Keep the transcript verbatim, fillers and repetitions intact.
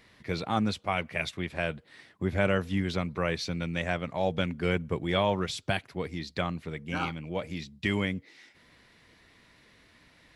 because on this podcast we've had we've had our views on Bryson, and they haven't all been good, but we all respect what he's done for the game yeah. and what he's doing.